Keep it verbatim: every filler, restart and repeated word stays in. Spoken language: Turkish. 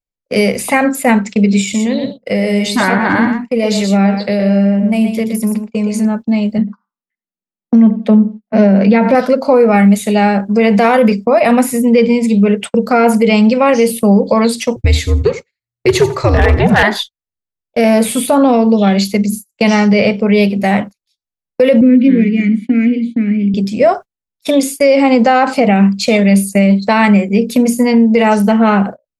E, semt semt gibi düşünün. E, Hı işte hı. plajı var. E, neydi bizim gittiğimizin adı neydi? Unuttum. E, Yapraklı Koy var mesela. Böyle dar bir koy ama sizin dediğiniz gibi böyle turkuaz bir rengi var ve soğuk. Orası çok meşhurdur. Ve çok Öyle mi? kalabalıktır. E, Susanoğlu var işte biz genelde hep oraya giderdik. Böyle bölge bölge yani sahil sahil gidiyor. Kimisi hani daha ferah çevresi, daha nedir? Kimisinin biraz daha